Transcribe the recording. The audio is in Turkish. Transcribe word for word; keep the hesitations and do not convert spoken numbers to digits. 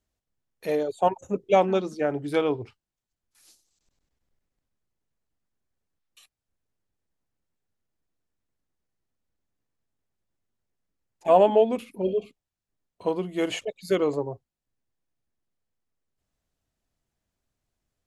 E, sonrasını planlarız yani, güzel olur. Tamam, olur olur. Olur, görüşmek üzere o zaman.